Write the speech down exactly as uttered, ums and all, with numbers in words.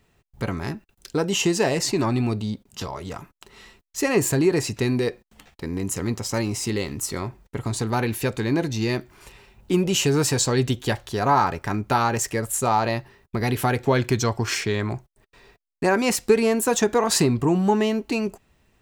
Per me, la discesa è sinonimo di gioia. Se nel salire si tende tendenzialmente a stare in silenzio, per conservare il fiato e le energie, in discesa si è soliti chiacchierare, cantare, scherzare, magari fare qualche gioco scemo. Nella mia esperienza c'è però sempre un momento in cui